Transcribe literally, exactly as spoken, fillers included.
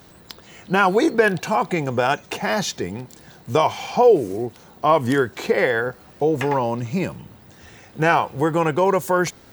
Now, we've been talking about casting the whole of your care over on Him. Now, we're going to go to First